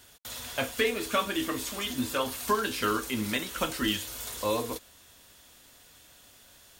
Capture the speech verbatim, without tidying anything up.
A famous company from Sweden sells furniture in many countries of